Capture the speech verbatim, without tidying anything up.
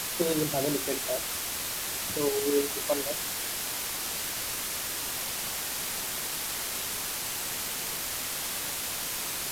so we will have a look at that. So we will click on that.